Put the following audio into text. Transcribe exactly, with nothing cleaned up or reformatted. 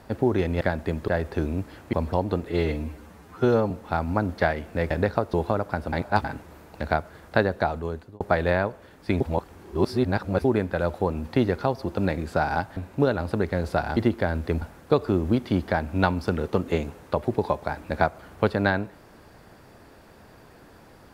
ให้ผู้เรียนมีการเตรียมตัวใจถึงมีความพร้อมตนเองเพิ่มความมั่นใจในการได้เข้าตัวเข้ารับการสมัครทหารนะครับถ้าจะกล่าวโดยทั่วไปแล้วสิ่งที่ผมรู้สึกนักผู้เรียนแต่ละคนที่จะเข้าสู่ตำแหน่งศึกษาเมื่อหลังสำเร็จการศึกษาวิธีการเตรียมก็คือวิธีการนำเสนอตนเองต่อผู้ประกอบการนะครับเพราะฉะนั้น